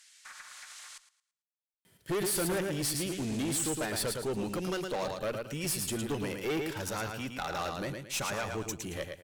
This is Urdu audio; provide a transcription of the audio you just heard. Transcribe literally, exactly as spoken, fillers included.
پھر سنہ عیسوی انیس سو پینسٹھ کو مکمل طور پر تیس جلدوں میں ایک ہزار کی تعداد میں شائع ہو چکی ہے۔